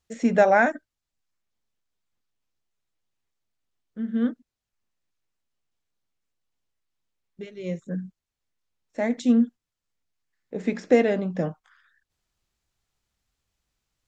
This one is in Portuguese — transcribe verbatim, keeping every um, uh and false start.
Descida lá. Uhum, beleza. Certinho. Eu fico esperando, então.